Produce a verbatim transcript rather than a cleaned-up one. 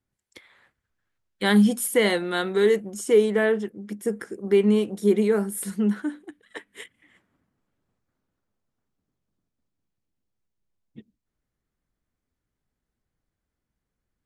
Yani hiç sevmem. Böyle şeyler bir tık beni geriyor aslında.